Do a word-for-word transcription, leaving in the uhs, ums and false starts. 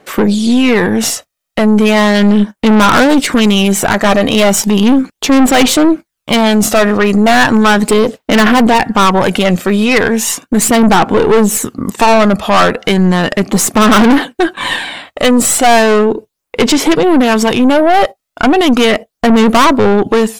for years. And then in my early twenties, I got an E S V translation and started reading that and loved it. And I had that Bible again for years. The same Bible. It was falling apart in the at the spine. And so it just hit me one day. I was like, you know what? I'm going to get a new Bible with